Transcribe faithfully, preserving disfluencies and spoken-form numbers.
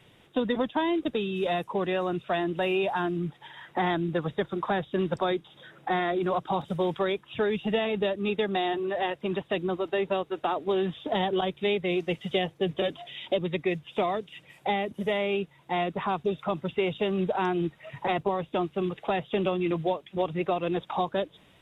So they were trying to be uh, cordial and friendly, and um, there was different questions about, uh, you know, a possible breakthrough today. That neither men uh, seemed to signal that they thought that that was uh, likely. They they suggested that it was a good start uh, today uh, to have those conversations. And uh, Boris Johnson was questioned on, you know, what what has he got in his pocket